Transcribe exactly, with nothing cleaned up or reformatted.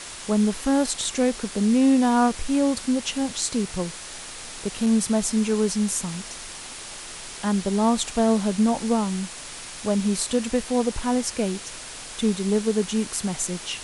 when the first stroke of the noon hour pealed from the church steeple, the king's messenger was in sight, and the last bell had not rung when he stood before the palace gate to deliver the duke's message.